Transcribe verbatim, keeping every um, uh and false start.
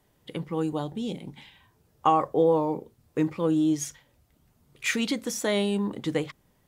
employee well-being? Are all employees treated the same? Do they